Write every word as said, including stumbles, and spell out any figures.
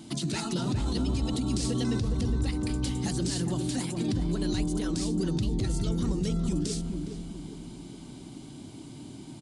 Get you back, love. Let me give it to you, baby. Let me rub it, let me back. As a matter of fact, when the lights down low with a beat that's slow, I'ma make you look.